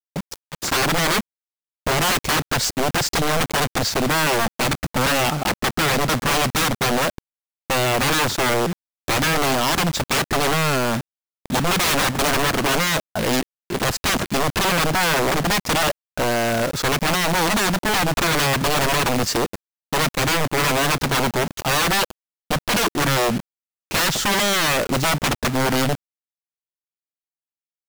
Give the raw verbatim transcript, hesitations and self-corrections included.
விஜய் படத்துக்கு ஒரு